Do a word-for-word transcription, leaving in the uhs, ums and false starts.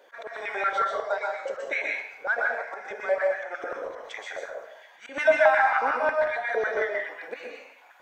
ఎనిమిది లక్షల సొంతంగా చుట్టి దానికి మంది పైన చేశారు. ఈ విధంగా